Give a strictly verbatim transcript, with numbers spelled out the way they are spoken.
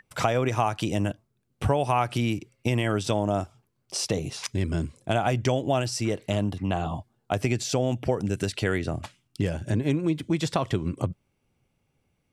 Coyote hockey and pro hockey in Arizona stays. Amen. And I don't want to see it end now. I think it's so important that this carries on. Yeah, and, and we we just talked to